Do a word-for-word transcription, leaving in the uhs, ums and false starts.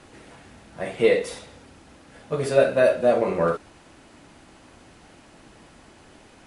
I hit. Okay, so that, that, that one worked.